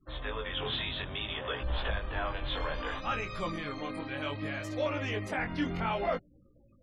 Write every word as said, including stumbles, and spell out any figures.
Hostilities will cease immediately. Stand down and surrender. I didn't come here to run from the Hellcast. Order the attack, you coward!